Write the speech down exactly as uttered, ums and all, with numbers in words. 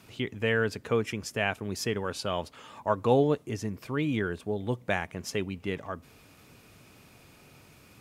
here, there as a coaching staff, and we say to ourselves, our goal is in three years, we'll look back and say we did our